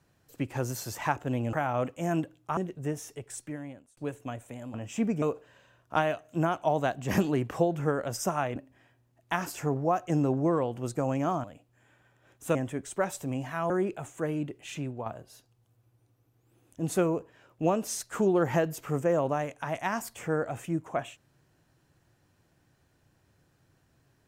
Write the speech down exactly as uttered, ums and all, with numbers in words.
because this is happening in the crowd, and I had this experience with my family. And she began, I, not all that gently, pulled her aside, asked her what in the world was going on. So she began to express to me how very afraid she was. And so once cooler heads prevailed, I, I asked her a few questions.